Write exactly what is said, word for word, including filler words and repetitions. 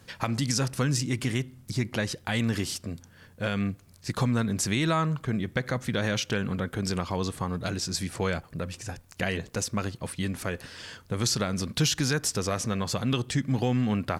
Haben die gesagt, wollen Sie Ihr Gerät hier gleich einrichten? Ähm, Sie kommen dann ins W L A N, können Ihr Backup wiederherstellen und dann können Sie nach Hause fahren und alles ist wie vorher. Und da habe ich gesagt, geil, das mache ich auf jeden Fall. Und da wirst du da an so einen Tisch gesetzt, da saßen dann noch so andere Typen rum und da